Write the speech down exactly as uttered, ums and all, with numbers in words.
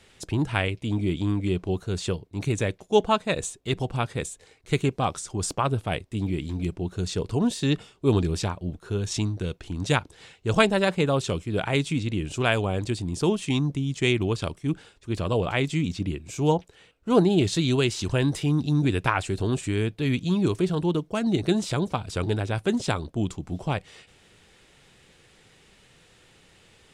平台订阅音乐播客秀。你可以在 Google Podcast、Apple Podcast、K K Box 或 Spotify 订阅音乐播客秀，同时为我们留下五颗星的评价。也欢迎大家可以到小 Q 的 I G 以及脸书来玩，就请你搜寻 D J 罗小 Q 就可以找到我的 I G 以及脸书哦。如果你也是一位喜欢听音乐的大学同学，对于音乐有非常多的观点跟想法，想跟大家分享，不吐不快，